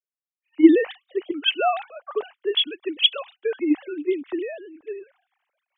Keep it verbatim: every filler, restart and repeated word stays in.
Sie lässt sich im Schlaf akustisch mit dem Stoff berieseln, den sie lernen will.